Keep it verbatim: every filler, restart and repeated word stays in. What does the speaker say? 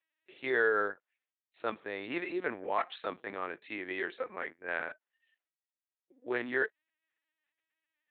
hear something, even even watch something on a T V or something like that, when you're